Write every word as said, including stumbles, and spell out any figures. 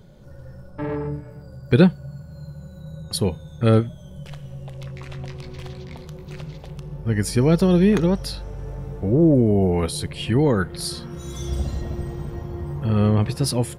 Bitte? So, äh... Dann geht's hier weiter, oder wie? Oder was? Oh, secured. Ähm, habe ich das auf